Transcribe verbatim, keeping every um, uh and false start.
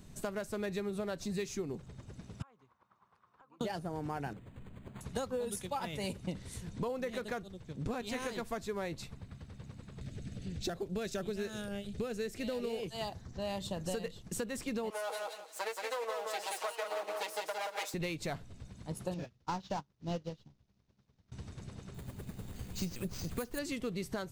Asta vrea să mergem în zona cincizeci și unu. Ia-ți-mă, Maran. Dă în spate. Bă, unde căcat? Bă, ce căcat facem aici? Și acum, bă, și acum se... Bă, să deschidă unul... Dă-i așa, dă-i așa. Să deschidă unul... Să deschidă unul și să scoatem unul că să dăm la pește de aici. Hai stâng, așa, merge așa. Și păstrează și tu distanța